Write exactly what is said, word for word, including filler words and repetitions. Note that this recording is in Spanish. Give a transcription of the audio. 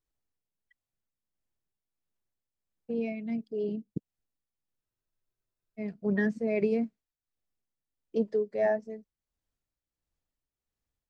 Bien, aquí en una serie. ¿Y tú qué haces?